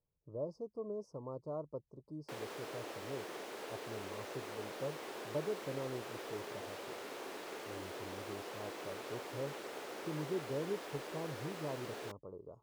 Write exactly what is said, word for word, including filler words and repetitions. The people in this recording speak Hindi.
वैसे तो मैं समाचार पत्र की सदस्यता समेत अपने मासिक बिल पर बजट बनाने की सोच रहा था, लेकिन मुझे इस बात का दुख है कि मुझे दैनिक भुगतान ही जारी रखना पड़ेगा।